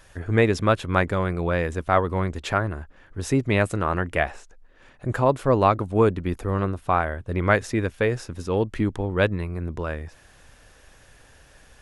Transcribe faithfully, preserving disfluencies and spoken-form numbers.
who made as much of my going away as if I were going to China, received me as an honored guest, and called for a log of wood to be thrown on the fire, that he might see the face of his old pupil reddening in the blaze.